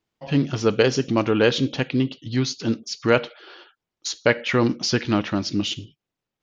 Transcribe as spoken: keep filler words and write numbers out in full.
Popping is a basic modulation technique used in spread spectrum signal transmission.